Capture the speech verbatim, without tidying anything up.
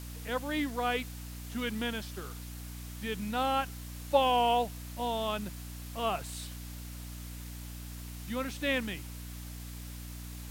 every right to administer, did not fall on us. Do you understand me?